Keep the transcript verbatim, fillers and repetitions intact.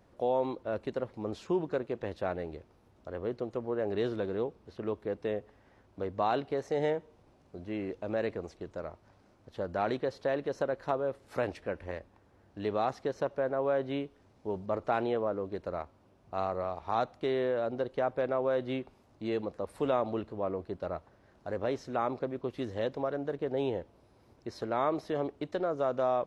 कौम की तरफ मंसूब करके पहचानेंगे। अरे भाई तुम तो बोले अंग्रेज़ लग रहे हो, इससे लोग कहते हैं भाई बाल कैसे हैं जी, अमेरिकन की तरह। अच्छा, दाढ़ी का स्टाइल कैसा रखा हुआ है, फ्रेंच कट है। लिबास कैसा पहना हुआ है जी, वो बरतानिया वालों की तरह। और हाथ के अंदर क्या पहना हुआ है जी, ये मतलब फुला मुल्क वालों की तरह। अरे भाई इस्लाम का भी कोई चीज़ है तुम्हारे अंदर के नहीं है? इस्लाम से हम इतना ज़्यादा